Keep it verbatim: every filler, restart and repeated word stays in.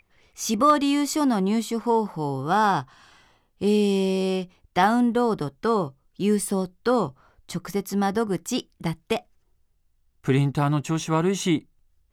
死亡理由書の入手方法は、えー、ダウンロードと郵送と直接窓口だって。プリンターの調子悪いし、